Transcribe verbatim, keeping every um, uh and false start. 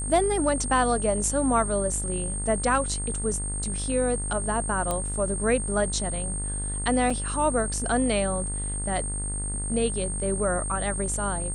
Then they went to battle again so marvelously that doubt it was to hear of that battle for the great bloodshedding, and their hauberks unnailed, that naked they were on every side.